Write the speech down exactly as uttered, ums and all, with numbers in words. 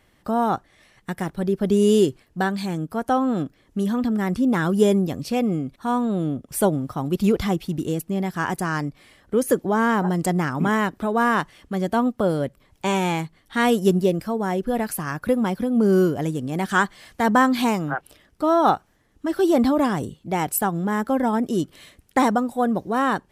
ก็อากาศพอดีพอดีบางแห่งก็ต้องมีห้องทำงานที่หนาวเย็นอย่างเช่นห้องส่งของวิทยุไทย พี บี เอส เนี่ยนะคะอาจารย์รู้สึกว่ามันจะหนาวมากเพราะว่ามันจะต้องเปิดแอร์ให้เย็นๆเข้าไว้เพื่อรักษาเครื่องไม้เครื่องมืออะไรอย่างเงี้ยนะคะแต่บางแห่งก็ไม่ค่อยเย็นเท่าไหร่แดดส่องมาก็ร้อนอีกแต่บางคนบอกว่า